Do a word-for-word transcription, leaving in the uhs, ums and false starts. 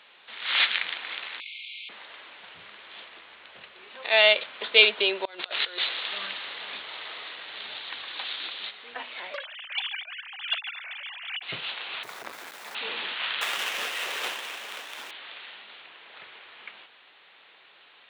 Alright, this baby's being born, but first. Okay.